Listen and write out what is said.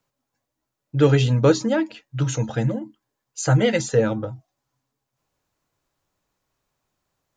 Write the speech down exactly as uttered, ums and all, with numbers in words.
D'origine bosniaque, d'où son prénom, sa mère est serbe.